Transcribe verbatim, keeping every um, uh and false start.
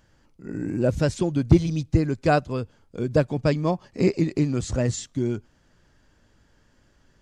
la façon de délimiter le cadre d'accompagnement et, et, et ne serait-ce que